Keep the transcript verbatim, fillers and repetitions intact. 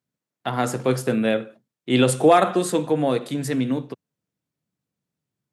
Ajá, se puede extender. Y los cuartos son como de quince minutos.